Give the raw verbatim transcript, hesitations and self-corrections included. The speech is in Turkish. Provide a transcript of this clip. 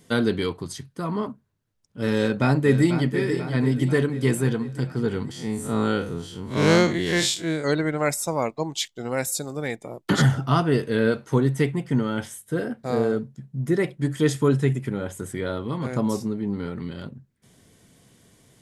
Güzel de bir okul çıktı ama e, ben Ee, dediğin ben gibi dediğin yani gibi giderim, yani gezerim, giderim, takılırım. gezerim. İnsanlar Ee, yaş- e, öyle bir üniversite vardı. O mu çıktı? Üniversitenin adı neydi abi? Başka. Abi e, Politeknik Üniversite e, Ha, direkt Bükreş Politeknik Üniversitesi galiba ama tam evet. adını bilmiyorum yani.